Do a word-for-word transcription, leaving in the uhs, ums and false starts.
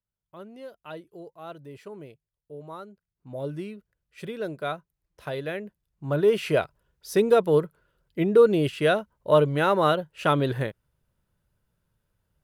अन्य आईओआर देशों में Oman, Maldives, Sri Lanka, Thailand, Malaysia, Singapore, Indonesia और म्यांमार शामिल हैं।